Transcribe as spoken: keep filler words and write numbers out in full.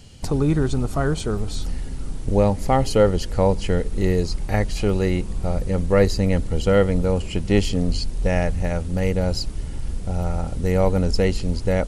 to leaders in the fire service? Well, fire service culture is actually uh, embracing and preserving those traditions that have made us uh, the organizations that